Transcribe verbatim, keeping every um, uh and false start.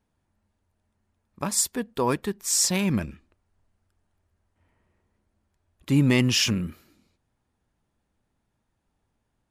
Was bedeutet zähmen? Die Menschen.